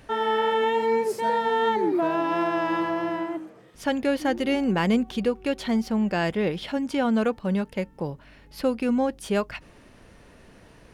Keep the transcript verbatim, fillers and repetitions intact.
선교사들은 많은 기독교 찬송가를 현지 언어로 번역했고 소규모 지역